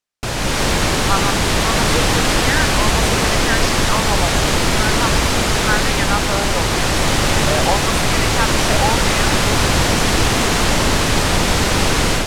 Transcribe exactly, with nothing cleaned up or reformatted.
Olması gereken bir şey olmuyor.